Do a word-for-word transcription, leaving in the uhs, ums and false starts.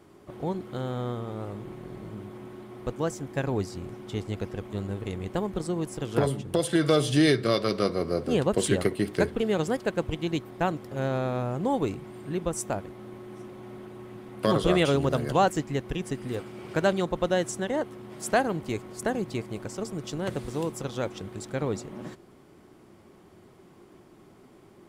он э, подвластен коррозии через некоторое определенное время. И там образовывается ржавчина. После дождей, да-да-да. Не, вообще, после каких-то... как, к примеру, знаете, как определить танк э, новый, либо старый? Ну, к примеру, ему там двадцать лет, тридцать лет. Когда в него попадает снаряд, в старом тех, старая техника сразу начинает образовываться ржавчина, то есть коррозия.